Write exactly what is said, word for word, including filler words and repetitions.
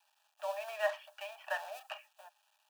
dans l'université islamique